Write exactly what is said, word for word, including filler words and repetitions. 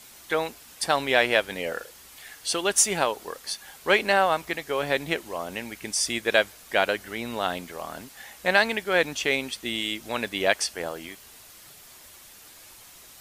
don't tell me I have an error. So let's see how it works. Right now I'm going to go ahead and hit run, and we can see that I've got a green line drawn. And I'm going to go ahead and change the one of the X value